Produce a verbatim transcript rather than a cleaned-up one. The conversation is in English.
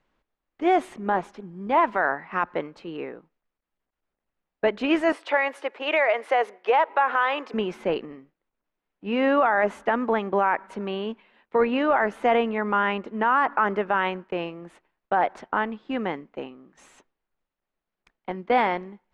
This must never happen to you. But Jesus turns to Peter and says, get behind me, Satan. You are a stumbling block to me, for you are setting your mind not on divine things, but on human things. And then